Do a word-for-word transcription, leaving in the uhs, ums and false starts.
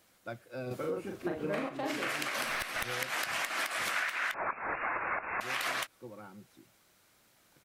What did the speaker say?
Tak, uh, thank you very much, Andy. V rámci.